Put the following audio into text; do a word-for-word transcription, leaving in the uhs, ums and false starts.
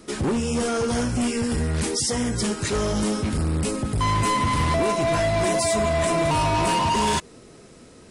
We all love you, Santa Claus. With your black red suit and